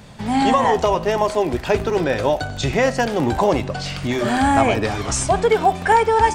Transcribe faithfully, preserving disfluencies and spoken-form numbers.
ね、今の歌はテーマソングタイトル名を地平線の向こうにという名前であります。本当に北海道らし